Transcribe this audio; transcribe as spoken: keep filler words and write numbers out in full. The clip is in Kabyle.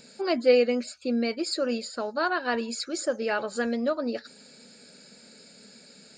Azzayri s timmad-is ur yessaweḍ ara ɣer yiswi-s ad yerẓ amennuɣ n yiqeffafen.